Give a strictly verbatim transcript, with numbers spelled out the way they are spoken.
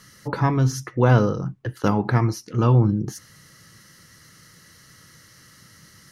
Thou comest well, if thou comest alone.